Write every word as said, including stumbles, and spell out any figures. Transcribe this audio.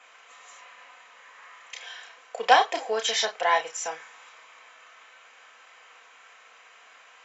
Куда ты хочешь отправиться?